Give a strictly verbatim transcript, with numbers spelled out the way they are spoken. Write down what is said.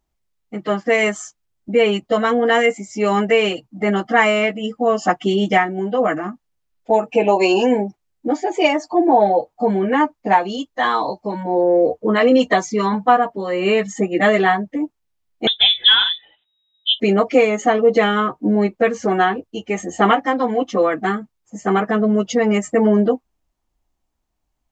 Entonces, de ahí toman una decisión de, de no traer hijos aquí ya al mundo, ¿verdad? Porque lo ven, no sé si es como, como una trabita o como una limitación para poder seguir adelante. Opino que es algo ya muy personal y que se está marcando mucho, ¿verdad? Se está marcando mucho en este mundo